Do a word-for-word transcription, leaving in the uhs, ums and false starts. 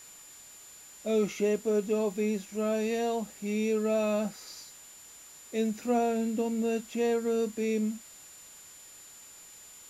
O Shepherd of Israel, hear us. Enthroned on the cherubim,